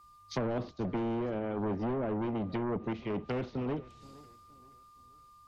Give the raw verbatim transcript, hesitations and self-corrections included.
for us to be uh, with you. I really do appreciate personally.